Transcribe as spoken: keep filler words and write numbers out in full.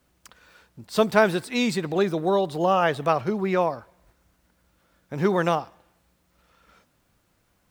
Sometimes it's easy to believe the world's lies about who we are and who we're not.